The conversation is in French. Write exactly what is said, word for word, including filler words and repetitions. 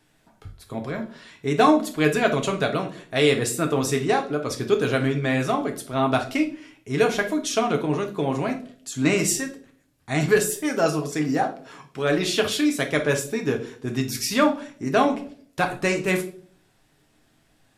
Tu comprends? Et donc, tu pourrais dire à ton chum, ta blonde, « Hey, investis dans ton célibat, là, parce que toi, tu n'as jamais eu de maison, fait que tu pourrais embarquer. » Et là, chaque fois que tu changes de conjoint de conjointe, tu l'incites à investir dans son célibat pour aller chercher sa capacité de, de déduction. Et donc,